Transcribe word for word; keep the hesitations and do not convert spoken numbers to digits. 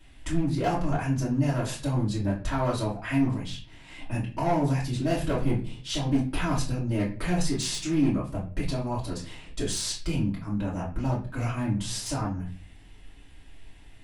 between the upper and the nether stones in the towers of anguish, and all that is left of him shall be cast on the accursed stream of the bitter waters to stink under the blood-grimed sun.